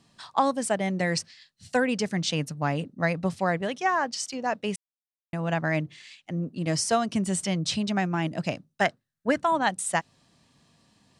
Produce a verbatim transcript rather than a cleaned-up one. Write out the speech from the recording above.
all of a sudden there's thirty different shades of white, right? Before I'd be like, yeah, just do that basic, you know, whatever. And, and, you know, so inconsistent, changing my mind. Okay. But with all that said,